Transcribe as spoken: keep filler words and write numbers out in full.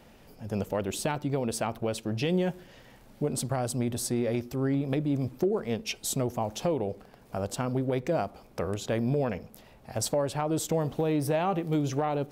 And then the farther south you go into Southwest Virginia, wouldn't surprise me to see a three, maybe even four inch snowfall total by the time we wake up Thursday morning. As far as how this storm plays out, it moves right up